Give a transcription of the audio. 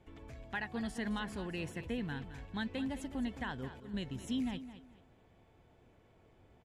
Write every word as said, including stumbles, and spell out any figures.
Para conocer más sobre este tema, manténgase conectado con Medicina y